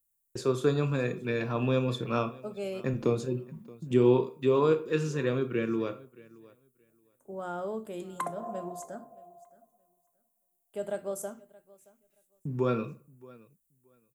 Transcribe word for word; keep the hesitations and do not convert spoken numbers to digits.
Esos sueños me, me dejan muy emocionado. Ok. Entonces, yo, yo, ese sería mi primer lugar. Wow, ok, lindo, me gusta. ¿Qué otra cosa? Bueno.